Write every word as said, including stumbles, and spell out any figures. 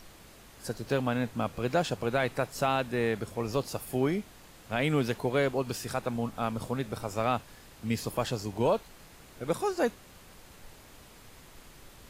קצת יותר מעניינת מהפרידה, שהפרידה הייתה צעד בכל זאת צפוי. ראינו את זה קורה עוד בשיחת המכונית בחזרה מסופה של זוגות, ובכל זאת